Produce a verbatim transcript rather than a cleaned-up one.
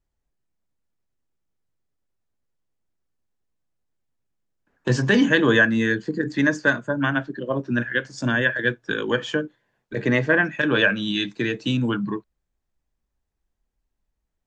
بس صدقني حلوه، يعني فكره في ناس فا- فاهمه عنها فكره غلط ان الحاجات الصناعيه حاجات وحشه، لكن هي فعلا حلوه، يعني الكرياتين والبروتين.